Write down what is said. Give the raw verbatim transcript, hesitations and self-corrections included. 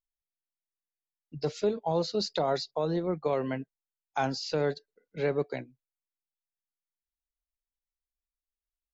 The film also stars Oliver Gorman and Serge Rebequin.